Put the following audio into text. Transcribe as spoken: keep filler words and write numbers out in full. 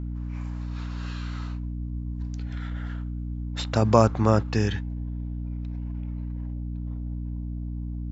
Стабат Матер.